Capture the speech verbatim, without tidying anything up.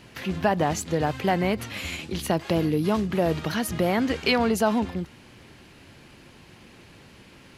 plus badass de la planète. Il s'appelle le Youngblood Brass Band et on les a rencontrés